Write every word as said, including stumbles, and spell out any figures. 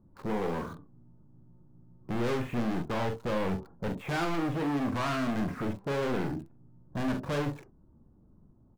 floor. The ocean is also a challenging environment for sailors and a place